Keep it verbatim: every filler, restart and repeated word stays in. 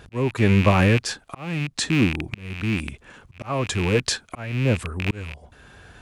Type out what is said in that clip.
Broken by it, I too may be. Bow to it, I never will.